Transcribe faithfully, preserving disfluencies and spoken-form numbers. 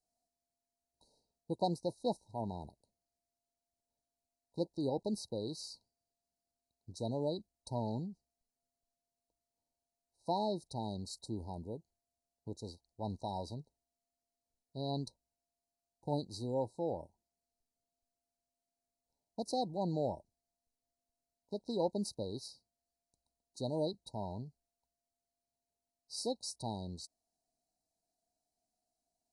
Here comes the fifth harmonic. Click the open space, generate tone, five times two hundred, which is one thousand, and zero point zero four. Let's add one more. Click the open space, generate tone, six times